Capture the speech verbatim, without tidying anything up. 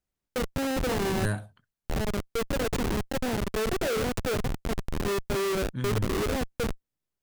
Dạ. Ừ.